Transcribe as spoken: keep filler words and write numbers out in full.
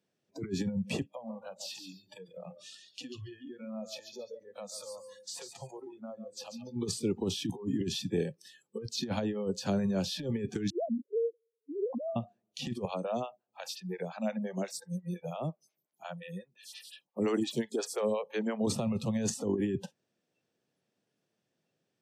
떨어지는 핏방울 같이 되더라. 기도 후에 일어나 제자들에게 가서 슬픔으로 인하여 잠든 것을 보시고 이르시되 어찌하여 자느냐 시험에 들지 기도하라 하시니라. 하나님의 말씀입니다. 아멘. 오늘 우리 주님께서 배명 목사님을 통해서 우리